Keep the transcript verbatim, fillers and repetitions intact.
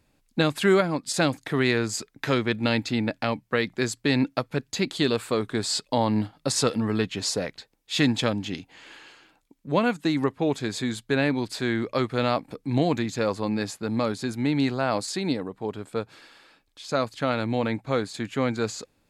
Now, throughout South Korea's COVID nineteen outbreak, there's been a particular focus on a certain religious sect, Shincheonji. One of the reporters who's been able to open up more details on this than most is Mimi Lau, senior reporter for South China Morning Post, who joins us